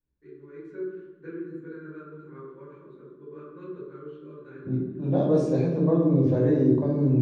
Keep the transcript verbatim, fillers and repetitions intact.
إن هو يكسب، ده بالنسبة لي أنا بقى متعة وفرحة، وساعات بابقى باتنطط على وش الأرض عادي ل- جدًا. لا بس حتة برضه ان الفريق يكون